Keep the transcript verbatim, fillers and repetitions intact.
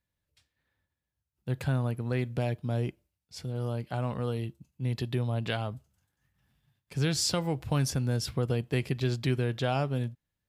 they're kind of like laid back mate. So they're like, I don't really need to do my job. Because there's several points in this where like they could just do their job and